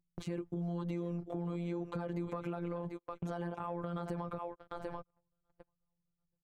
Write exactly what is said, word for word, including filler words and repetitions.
चेर उमो दिवन कोण येवकार दिवपाक लागलो जाल्यार आवडना तें म्हाका आवडना तें म्हाका